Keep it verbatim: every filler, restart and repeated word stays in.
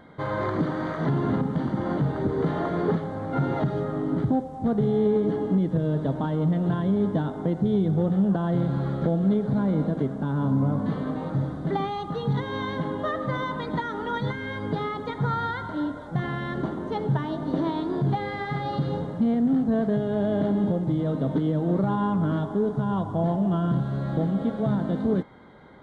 พบพอดีนี่เธอจะไปแห่งไหนจะไปที่หนใดผมนี่ใครจะติดตามครับแปลกจริงเออเพราะเธอเป็นต้องนวลล้านอยากจะขอติดตามฉันไปที่แห่งใดเห็นเธอเดินคนเดียวจะเปลี่ยวราหาซื้อข้าวของมาผมคิดว่าจะช่วย